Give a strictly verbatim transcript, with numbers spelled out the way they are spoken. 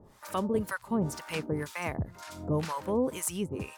fumbling for coins to pay for your fare. Go mobile is easy.